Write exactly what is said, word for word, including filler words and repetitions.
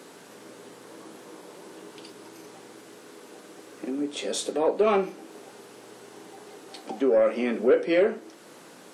And we're just about done. Do our hand whip here.